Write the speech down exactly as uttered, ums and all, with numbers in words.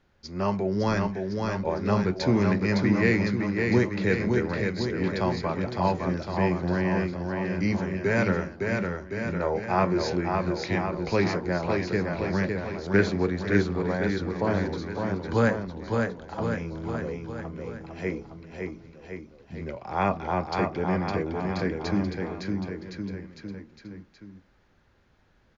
number one, number one, or number two in the N B A with Kevin Durant. You're talking about the offense, big ran, even better, better, better. You know, obviously, obviously, can't replace a guy like Kevin Durant, especially what he's did with last year's finals. But, but, I mean, I mean, I mean, hey, hey, hey, you know, I'll, I'll take that in, take one, take two, take two, take two, take two, take two.